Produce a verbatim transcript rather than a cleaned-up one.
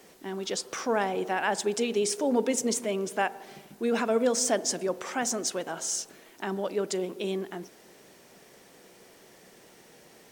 And we just pray that as we do these formal business things, that we will have a real sense of your presence with us and what you're doing in and